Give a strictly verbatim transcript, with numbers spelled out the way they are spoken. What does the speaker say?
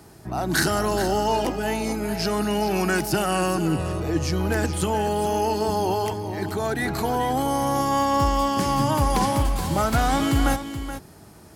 من خراب این جنونتم، به جون تو یه کاری کن. منم